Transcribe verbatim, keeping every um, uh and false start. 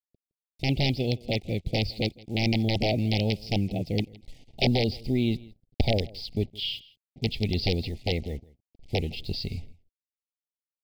Sometimes it looks like they cluster randomly about in the middle of some desert. Of those three parts, which which would you say was your favorite footage to see?